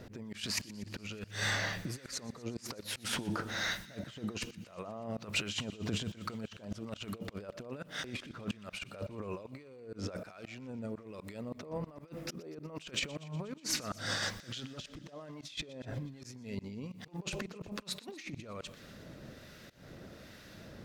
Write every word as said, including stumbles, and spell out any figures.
tymi wszystkimi, którzy zechcą korzystać z usług najbliższego szpitala. To przecież nie dotyczy tylko mieszkańców naszego powiatu, ale jeśli chodzi na przykład o urologię, zakaźny, neurologię, no to nawet jedną trzecią województwa. Także dla szpitala nic się nie zmieni, bo szpital po prostu musi działać.